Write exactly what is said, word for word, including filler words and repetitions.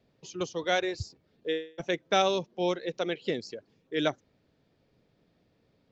los hogares eh, afectados por esta emergencia. Eh, la